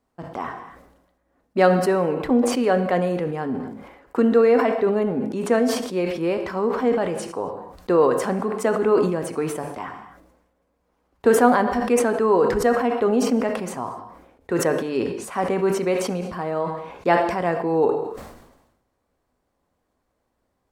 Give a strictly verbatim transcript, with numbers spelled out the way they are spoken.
명종 통치 연간에 이르면 군도의 활동은 이전 시기에 비해 더욱 활발해지고 또 전국적으로 이어지고 있었다. 도성 안팎에서도 도적 활동이 심각해서 도적이 사대부 집에 침입하여 약탈하고